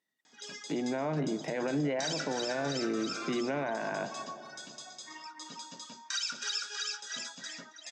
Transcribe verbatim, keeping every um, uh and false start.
Phim đó thì theo đánh giá của tôi đó thì phim đó là